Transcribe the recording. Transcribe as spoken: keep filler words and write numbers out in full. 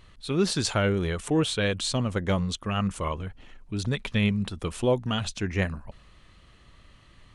So this is how the aforesaid son-of-a-gun's grandfather was nicknamed the Flogmaster General.